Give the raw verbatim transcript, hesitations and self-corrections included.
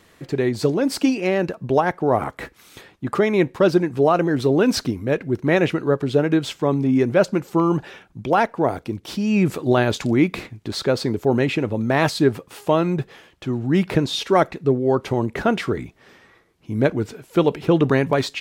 Today, Zelensky and BlackRock. Ukrainian President Volodymyr Zelensky met with management representatives from the investment firm BlackRock in Kyiv last week, discussing the formation of a massive fund to reconstruct the war-torn country. He met with Philip Hildebrand, Vice